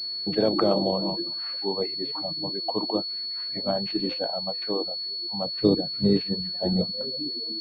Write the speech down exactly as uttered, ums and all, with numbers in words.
uburenganzira bwa muntu bwubahirizwa mu bikorwa bibanziriza amatora, mu matora nyirizina na nyuma.